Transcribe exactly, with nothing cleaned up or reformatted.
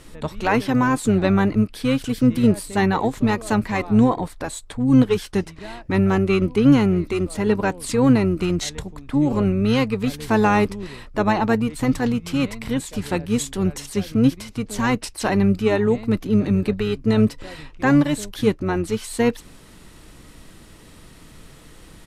Doch gleichermaßen, wenn man im kirchlichen Dienst seine Aufmerksamkeit nur auf das Tun richtet, wenn man den Dingen, den Zelebrationen, den Strukturen mehr Gewicht verleiht, dabei aber die Zentralität Christi vergisst und sich nicht die Zeit zu einem Dialog mit ihm im Gebet nimmt, dann riskiert man sich selbst